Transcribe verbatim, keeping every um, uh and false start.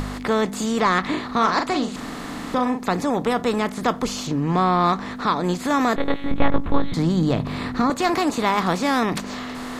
歌姬啦，好啊，在装，反正我不要被人家知道不行吗？好，你知道吗？这个身家都破十亿耶，好，这样看起来好像